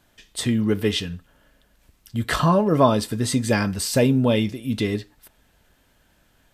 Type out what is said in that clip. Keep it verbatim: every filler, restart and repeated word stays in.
to revision. You can't revise for this exam the same way that you did